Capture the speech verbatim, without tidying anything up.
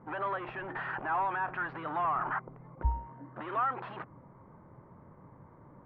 Ventilation. Now all I'm after is the alarm. The alarm keeps...